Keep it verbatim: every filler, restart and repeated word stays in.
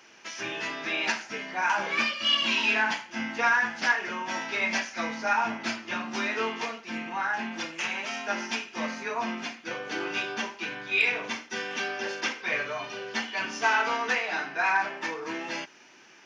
Si me has dejado, mira, muchacha, lo que me has causado. Ya no puedo continuar con esta situación. Lo único que quiero es tu perdón. Cansado de andar por